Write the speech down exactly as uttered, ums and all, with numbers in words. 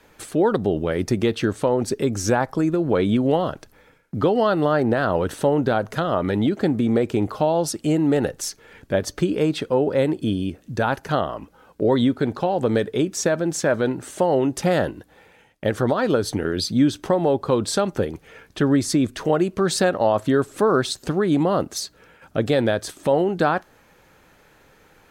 affordable way to get your phones exactly the way you want. Go online now at phone dot com and you can be making calls in minutes. That's P H O N E dot com. Or you can call them at eight seven seven, phone one zero. And for my listeners, use promo code SOMETHING to receive twenty percent off your first three months. Again, that's phone dot com.